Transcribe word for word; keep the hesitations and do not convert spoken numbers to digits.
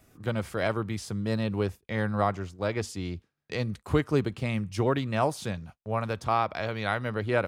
going to forever be cemented with Aaron Rodgers' legacy, and quickly became Jordy Nelson, one of the top. I mean, I remember he had